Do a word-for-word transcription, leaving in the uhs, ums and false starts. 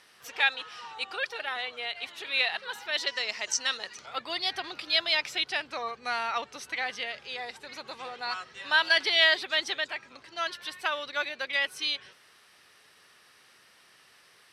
i kulturalnie i w przyjemnej atmosferze dojechać na metro. Ogólnie to mkniemy jak Seicento na autostradzie i ja jestem zadowolona. Mam nadzieję, że będziemy tak mknąć przez całą drogę do Grecji.